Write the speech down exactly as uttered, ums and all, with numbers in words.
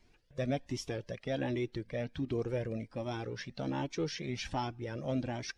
De megtiszteltek jelenlétükkel Tudor Veronika városi tanácsos és Fábián András